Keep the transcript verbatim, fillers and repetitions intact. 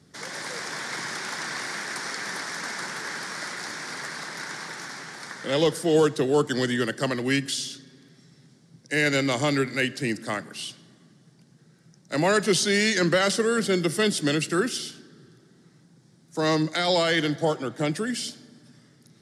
And I look forward to working with you in the coming weeks and in the one hundred eighteenth Congress. I'm honored to see ambassadors and defense ministers from allied and partner countries,